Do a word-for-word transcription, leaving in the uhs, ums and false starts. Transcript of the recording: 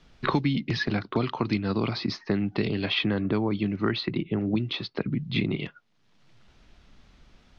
Jacoby es el actual coordinador asistente en la Shenandoah University en Winchester, Virginia.